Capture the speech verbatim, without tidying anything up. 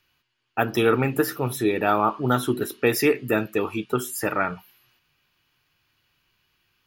Anteriormente se consideraba una subespecie de anteojitos serrano.